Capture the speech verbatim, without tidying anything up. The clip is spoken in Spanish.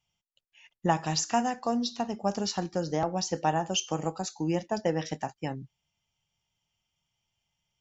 La cascada consta de cuatro saltos de agua separados por rocas cubiertas de vegetación.